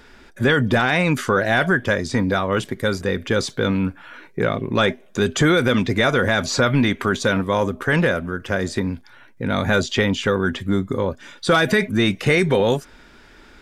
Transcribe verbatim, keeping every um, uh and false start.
They're dying for advertising dollars because they've just been, you know, like the two of them together have seventy percent of all the print advertising, you know, has changed over to Google. So I think the cable